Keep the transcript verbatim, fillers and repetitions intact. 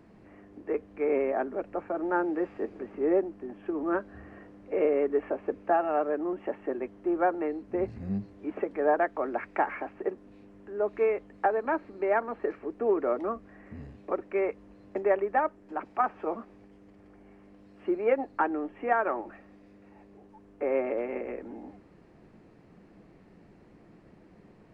de que Alberto Fernández, el presidente en suma, eh, les aceptara la renuncia selectivamente uh-huh. y se quedara con las cajas. El, lo que, además, veamos el futuro, ¿no? Porque en realidad las PASO, si bien anunciaron eh,